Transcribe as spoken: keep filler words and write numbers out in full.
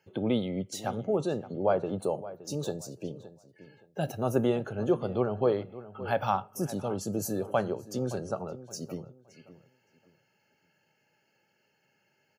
独立于强迫症以外的一种精神疾病。但谈到这边，可能就很多人会很害怕自己到底是不是患有精神上的疾病。